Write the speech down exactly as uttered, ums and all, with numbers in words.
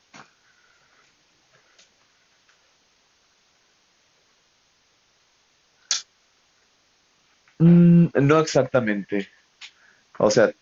Mm, no exactamente. O sea,